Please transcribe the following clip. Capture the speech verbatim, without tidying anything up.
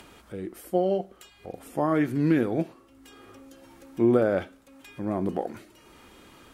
a four or five mil layer around the bottom.